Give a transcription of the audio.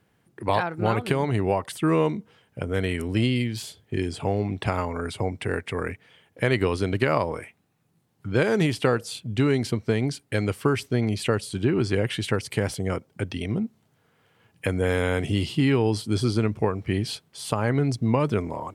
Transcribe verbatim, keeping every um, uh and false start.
about want to kill him. He walks through them, and then he leaves his hometown or his home territory, and he goes into Galilee. Then he starts doing some things, and the first thing he starts to do is he actually starts casting out a demon, and then he heals, this is an important piece, Simon's mother-in-law.